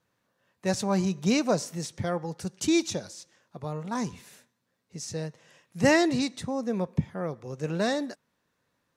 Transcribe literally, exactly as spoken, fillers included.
That's why he gave us this parable to teach us about life. He said, then he told them a parable. The land